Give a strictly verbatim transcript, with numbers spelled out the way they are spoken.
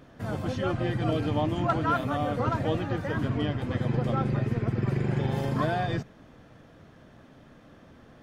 तो खुशी होती है कि नौजवानों को जो है ना कुछ पॉजिटिव सरगर्मियाँ करने का मौका मिलता है। तो मैं इस